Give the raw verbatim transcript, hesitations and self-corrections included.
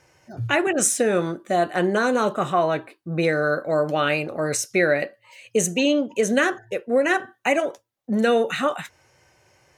I would assume that a non-alcoholic beer or wine or spirit is being, is not, we're not, I don't know how,